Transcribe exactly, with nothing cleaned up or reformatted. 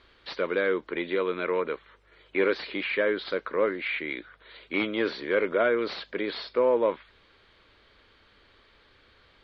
вставляю пределы народов, и расхищаю сокровища их, и низвергаю с престолов